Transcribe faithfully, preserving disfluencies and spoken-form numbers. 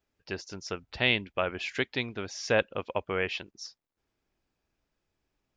distance obtained by restricting the set of operations.